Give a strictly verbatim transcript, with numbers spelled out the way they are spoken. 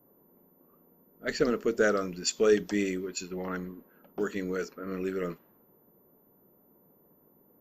Actually, I'm going to put that on display B, which is the one I'm working with. I'm going to leave it on